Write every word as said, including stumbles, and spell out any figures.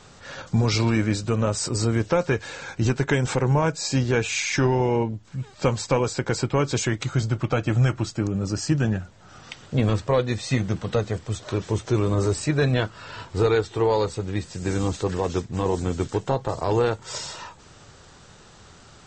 можливість до нас завітати. Є така інформація, що там сталася така ситуація, що якихось депутатів не пустили на засідання. Ні, насправді всіх депутатів пустили на засідання, зареєструвалося двісті дев'яносто два народних депутата, але